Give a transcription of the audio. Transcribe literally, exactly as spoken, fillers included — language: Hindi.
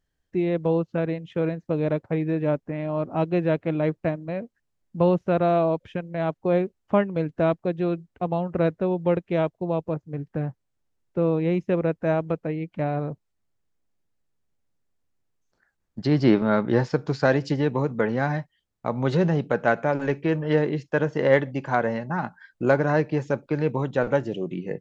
ये बहुत सारे इंश्योरेंस वगैरह खरीदे जाते हैं, और आगे जाके लाइफ टाइम में बहुत सारा ऑप्शन में आपको एक फंड मिलता है, आपका जो अमाउंट रहता है वो बढ़ के आपको वापस मिलता है। तो यही सब रहता है। आप बताइए क्या। जी जी, अ, यह सब तो सारी चीजें बहुत बढ़िया है। अब मुझे नहीं पता था, लेकिन यह इस तरह से ऐड दिखा रहे हैं ना, लग रहा है कि यह सबके लिए बहुत ज्यादा जरूरी है।